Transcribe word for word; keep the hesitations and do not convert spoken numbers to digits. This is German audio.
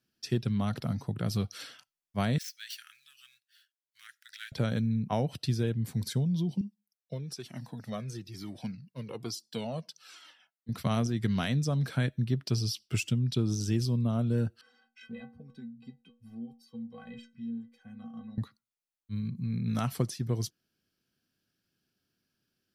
im Markt anguckt, also weiß, welche anderen MarktbegleiterInnen auch dieselben Funktionen suchen und sich anguckt, wann sie die suchen und ob es dort quasi Gemeinsamkeiten gibt, dass es bestimmte saisonale Schwerpunkte gibt, wo zum Beispiel, keine Ahnung, ein nachvollziehbares